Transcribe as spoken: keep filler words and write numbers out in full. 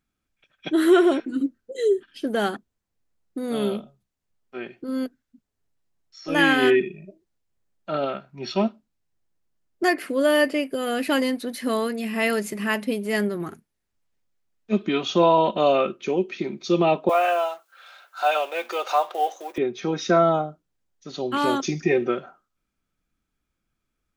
是的，嗯嗯，对，嗯，所那以呃，你说。那除了这个少年足球，你还有其他推荐的吗？就比如说呃，九品芝麻官啊，还有那个唐伯虎点秋香啊，这种比较啊，经典的。